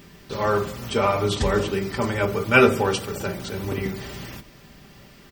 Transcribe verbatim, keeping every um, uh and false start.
Our job is largely coming up with metaphors for things, and when you